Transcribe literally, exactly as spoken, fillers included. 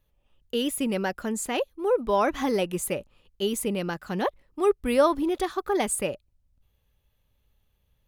এই চিনেমাখন চাই মোৰ বৰ ভাল লাগিছে। এই চিনেমাখনত মোৰ প্ৰিয় অভিনেতাসকল আছে।